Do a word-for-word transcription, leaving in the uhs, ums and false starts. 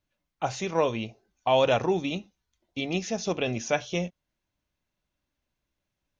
Así Robbie, ahora Ruby, inicia su aprendizaje